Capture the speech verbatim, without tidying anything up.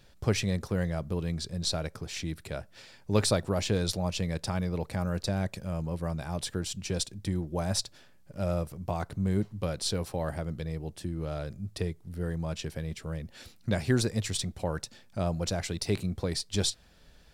pushing and clearing out buildings inside of Klishchiivka. It looks like Russia is launching a tiny little counterattack um, over on the outskirts just due west of Bakhmut, but so far haven't been able to uh, take very much, if any, terrain. Now, here's the interesting part, um, what's actually taking place just